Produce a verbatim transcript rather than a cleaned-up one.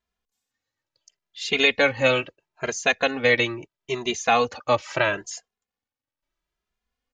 She later held her second wedding in the south of France.